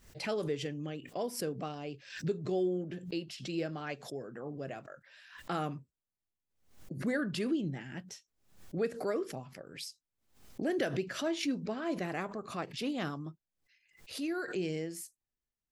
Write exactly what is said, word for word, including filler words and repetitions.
television might also buy the gold H D M I cord or whatever. Um, we're doing that with growth offers. Linda, because you buy that apricot jam, here is